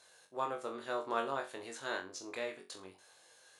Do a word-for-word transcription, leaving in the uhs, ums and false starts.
One of them held my life in his hands and gave it to me.